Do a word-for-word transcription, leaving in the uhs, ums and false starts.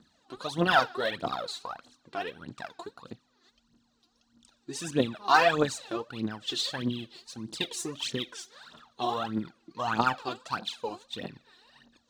because when I upgraded to i O S five, that didn't went that quickly. This has been iOS Helping. I've just shown you some tips and tricks on my iPod Touch fourth gen.